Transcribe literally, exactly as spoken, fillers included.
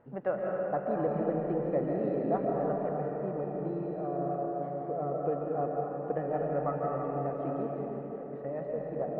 Betul. Tapi lebih penting sekali ialah dalam kapasiti Menteri uh, uh, Perdagangan Antarabangsa dan Industri ini, saya rasa tidak